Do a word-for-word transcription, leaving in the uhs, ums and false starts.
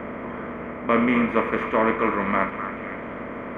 by means of historical romance.